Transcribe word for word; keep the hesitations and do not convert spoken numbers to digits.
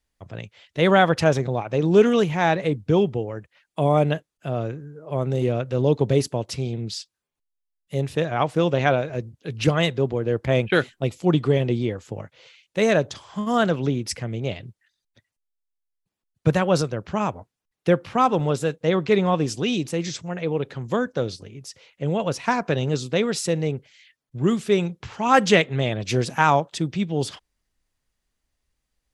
company. They were advertising a lot. They literally had a billboard on uh, on the uh, the local baseball team's infield, outfield. They had a, a, a giant billboard they were paying sure. like forty grand a year for. They had a ton of leads coming in, but that wasn't their problem. Their problem was that they were getting all these leads. They just weren't able to convert those leads. And what was happening is they were sending roofing project managers out to people's